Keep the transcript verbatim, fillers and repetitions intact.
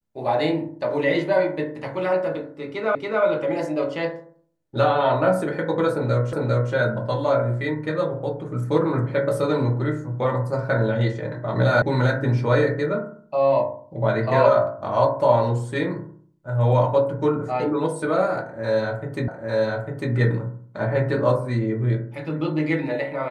وبعدين طب والعيش بقى بت- بتاكلها انت بت كده كده ولا بتعملها سندوتشات؟ لا انا عن نفسي بحب اكلها سندوتشات سندوتشات بطلع الرغيفين كده بحطه في الفرن، مش بحب استخدم الميكرويف وانا بسخن العيش، يعني بعملها يكون ملتن شويه كده. اه. وبعد كده اه. اقطع نصين. هو احط كل في كل ايوه. نص بقى آه، حته آه، حته جبنه، آه، حته قصدي بيض. حته بيض بجبنه اللي احنا